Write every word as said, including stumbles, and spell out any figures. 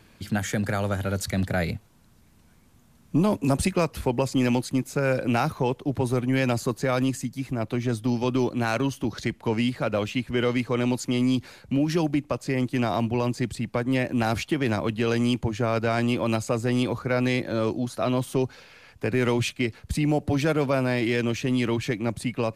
v našem Královéhradeckém kraji? No, například v oblastní nemocnice Náchod upozorňuje na sociálních sítích na to, že z důvodu nárůstu chřipkových a dalších virových onemocnění můžou být pacienti na ambulanci, případně návštěvy na oddělení, požádání o nasazení ochrany e, úst a nosu, tedy roušky. Přímo požadované je nošení roušek například